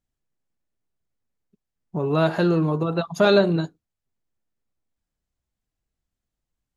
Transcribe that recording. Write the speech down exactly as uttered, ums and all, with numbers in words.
والله حلو الموضوع ده فعلا.